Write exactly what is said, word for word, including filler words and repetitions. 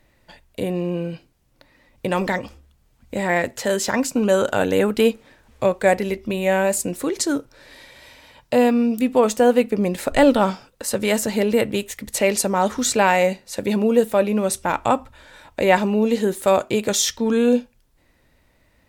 en, en omgang. Jeg har taget chancen med at lave det, og gøre det lidt mere sådan fuldtid. Øhm, vi bor jo stadigvæk ved mine forældre, så vi er så heldige, at vi ikke skal betale så meget husleje, så vi har mulighed for lige nu at spare op, og jeg har mulighed for ikke at skulle